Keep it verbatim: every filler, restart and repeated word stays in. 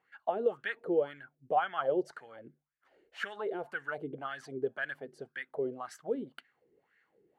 I love Bitcoin, buy my altcoin. Shortly after recognizing the benefits of Bitcoin last week,